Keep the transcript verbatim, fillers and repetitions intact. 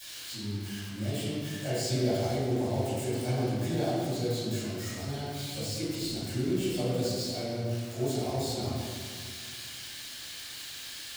Die Märchenerzählerei überhaupt wird einmal die Pille abgesetzt und schon schwanger. Das gibt es natürlich, aber das ist eine große Ausnahme.